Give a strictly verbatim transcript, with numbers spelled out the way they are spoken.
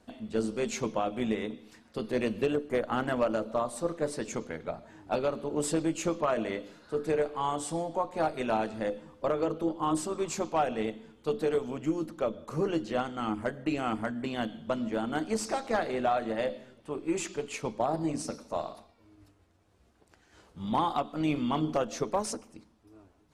जज्बे छुपा भी ले तो तेरे दिल के आने वाला तासुर कैसे छुपेगा। अगर तू उसे भी छुपा ले तो तेरे आंसुओं का क्या इलाज है, और अगर तू आंसू भी छुपा ले तो तेरे वजूद का घुल जाना, हड्डियां हड्डियां बन जाना, इसका क्या इलाज है। तो इश्क छुपा नहीं सकता। मां अपनी ममता छुपा सकती?